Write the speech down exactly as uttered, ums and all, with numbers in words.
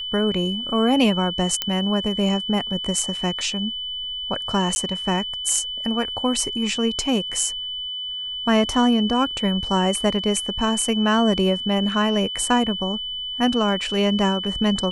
Brodie, or any of our best men, whether they have met with this affection, what class it affects, and what course it usually takes. My Italian doctor implies that it is the passing malady of men highly excitable, and largely endowed with mental